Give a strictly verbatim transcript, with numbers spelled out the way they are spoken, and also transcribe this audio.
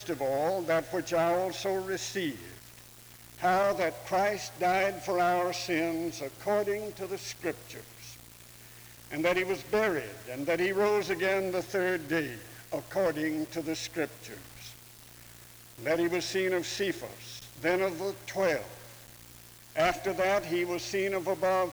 of all, that which I also received, how that Christ died for our sins according to the Scriptures, and that he was buried, and that he rose again the third day according to the Scriptures, and that he was seen of Cephas, then of the twelve. After that he was seen of above